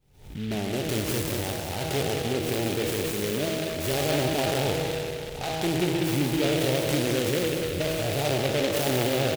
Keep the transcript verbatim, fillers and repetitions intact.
میں نے ان سے کہا تھا کہ اپنے قوم کے سلسلے میں زیادہ محتاط رہو. اب تم کی بہت کی وجہ سے دس ہزار روپے کا نقصان ہو گیا ہے.